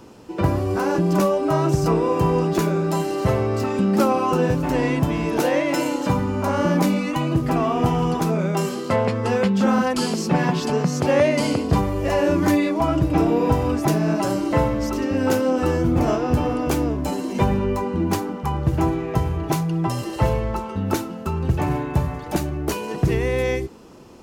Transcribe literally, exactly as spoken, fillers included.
I told my soldiers to call if they'd be late. I'm eating Culver's, they're trying to smash the state. Everyone knows that I'm still in love with you. The day